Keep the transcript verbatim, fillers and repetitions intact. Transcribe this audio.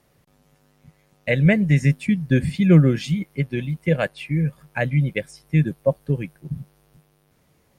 Elle mène des études de philologie et de littérature à l'université de Porto Rico.